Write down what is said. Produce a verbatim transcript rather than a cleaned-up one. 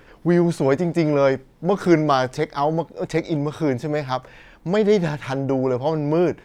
วิวสวยจริงๆเลยเมื่อคืนมาเช็คเอาท์เช็คอินเมื่อคืนใช่ไหมครับไม่ได้ทันดูเลยเพราะมันมืด